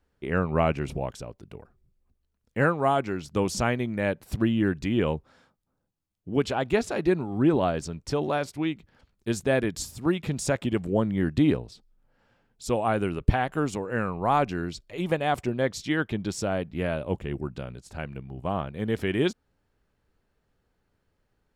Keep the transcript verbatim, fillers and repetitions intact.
Aaron Rodgers walks out the door. Aaron Rodgers, though signing that three-year deal, which I guess I didn't realize until last week, is that it's three consecutive one-year deals. So either the Packers or Aaron Rodgers, even after next year, can decide, yeah, okay, we're done. It's time to move on. And if it is